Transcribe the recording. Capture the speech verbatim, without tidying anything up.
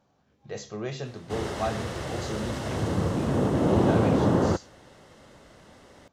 Desperation to borrow money also leads people in directions.